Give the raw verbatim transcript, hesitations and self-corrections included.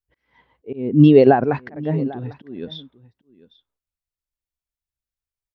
eh, nivelar las cargas en tus estudios.